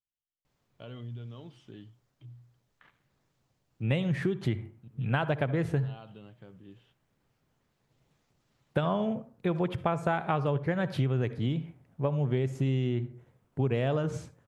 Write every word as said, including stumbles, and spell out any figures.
Cara, eu ainda não sei. Nem um chute? Não Nada à vem cabeça? nada na cabeça. Então, eu vou te passar as alternativas aqui. Vamos ver se por elas